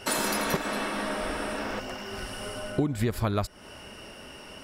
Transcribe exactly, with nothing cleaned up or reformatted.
Und wir verlassen